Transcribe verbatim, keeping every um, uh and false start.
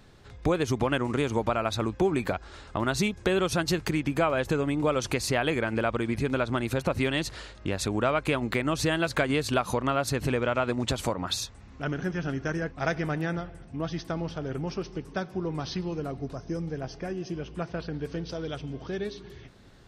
puede suponer un riesgo para la salud pública. Aún así, Pedro Sánchez criticaba este domingo a los que se alegran de la prohibición de las manifestaciones y aseguraba que, aunque no sea en las calles, la jornada se celebrará de muchas formas. La emergencia sanitaria hará que mañana no asistamos al hermoso espectáculo masivo de la ocupación de las calles y las plazas en defensa de las mujeres.